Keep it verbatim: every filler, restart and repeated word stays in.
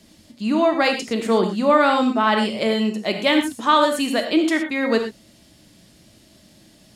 your right to control your own body and against policies that interfere with